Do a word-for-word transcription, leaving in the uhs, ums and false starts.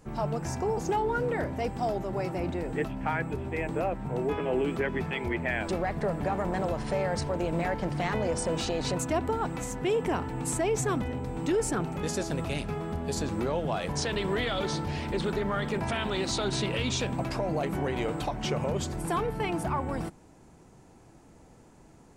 Public schools, no wonder they poll the way they do. It's time to stand up or we're going to lose everything we have. Director of Governmental Affairs for the American Family Association. Step up, speak up, say something, do something. This isn't a game. This is real life. Sandy Rios is with the American Family Association. A pro-life radio talk show host. Some things are worth